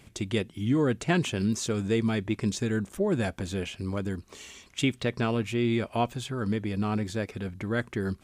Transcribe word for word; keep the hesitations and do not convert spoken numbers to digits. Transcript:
to get your attention so they might be considered for that position, whether Chief Technology Officer or maybe a non-executive director.